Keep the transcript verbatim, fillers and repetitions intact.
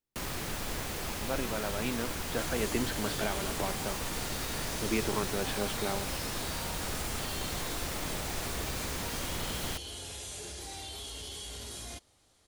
Va arribar la veïna, ja feia temps que m'esperava a la porta. M'havia tornat a deixar les claus.